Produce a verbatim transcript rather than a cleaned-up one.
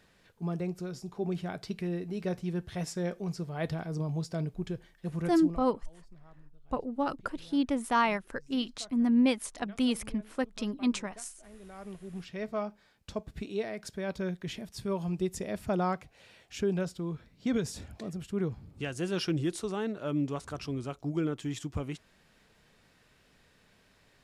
wo man denkt, so ist ein komischer Artikel, negative Presse und so weiter. Also man muss da eine gute Reputation auch außen haben. But what could he desire for each in the midst of these conflicting interests? Eingeladen, Ruben Schäfer, Top-P R-Experte, Geschäftsführer vom D C F-Verlag. Schön, dass du hier bist, bei uns im Studio. Ja, sehr, sehr schön hier zu sein. Ähm, du hast gerade schon gesagt, Google natürlich super wichtig.